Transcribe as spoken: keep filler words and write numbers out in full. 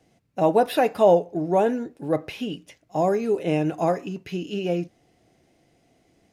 a website called Run Repeat, R U N R E P E A